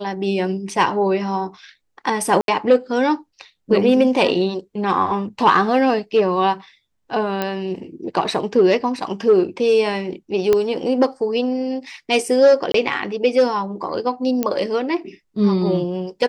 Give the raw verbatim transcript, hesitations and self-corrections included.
là bị um, xã hội họ à, xã hội áp lực hơn đó, bởi Đúng vì chính mình xác. thấy nó thoáng hơn rồi, kiểu là ờ, có sống thử hay không sống thử thì ờ, ví dụ những cái bậc phụ huynh ngày xưa có lên án thì bây giờ họ cũng có cái góc nhìn mới hơn đấy, họ Ừ. cũng chấp